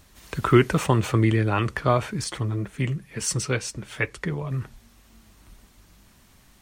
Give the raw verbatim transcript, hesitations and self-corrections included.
Der Köter von Familie Landgraf ist von den vielen Essensresten fett geworden.